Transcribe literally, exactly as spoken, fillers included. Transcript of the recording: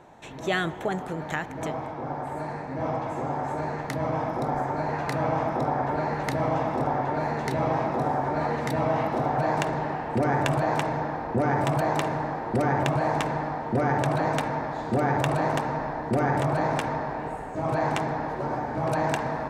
Il y a un point de contact.